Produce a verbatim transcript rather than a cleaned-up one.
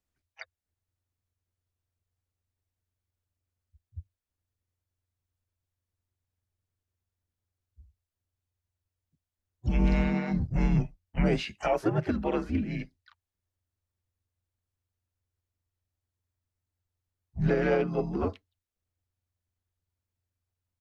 إمم، إمم، ماشي، عاصمة البرازيل إيه؟ لا إله إلا الله.